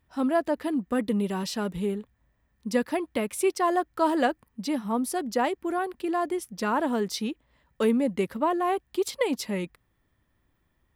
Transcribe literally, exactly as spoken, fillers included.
हमरा तखन बड्ड निराशा भेल जखन टैक्सी चालक कहलक जे हमसब जाहि पुरान किला दिस जा रहल छी ओहिमे देखबा लायक किछु नहि छैक।